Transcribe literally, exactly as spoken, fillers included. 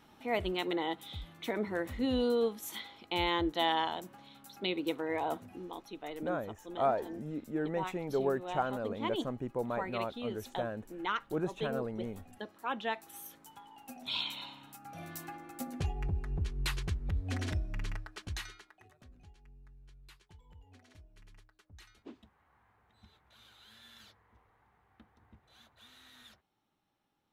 Here I think I'm gonna trim her hooves and uh, just maybe give her a multivitamin nice. supplement. Uh, and you're mentioning the to, word uh, channeling that some people might not understand. Not what does channeling mean? The projects.